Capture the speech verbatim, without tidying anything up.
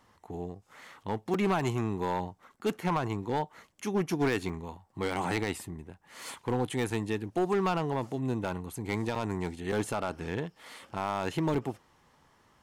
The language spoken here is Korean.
고, 어, 뿌리만 흰 거, 끝에만 흰 거, 쭈글쭈글해진 거, 뭐 여러 가지가 있습니다. 그런 것 중에서 이제 좀 뽑을 만한 것만 뽑는다는 것은 굉장한 능력이죠. 열사라들. 아, 흰머리 뽑